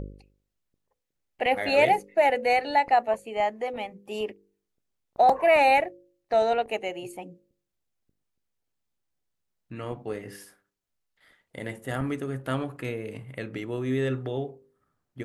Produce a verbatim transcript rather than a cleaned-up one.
¿Prefieres Hágale. perder la capacidad de mentir o creer todo lo que te dicen? No, pues, en este ámbito que estamos, que el vivo vive del bobo.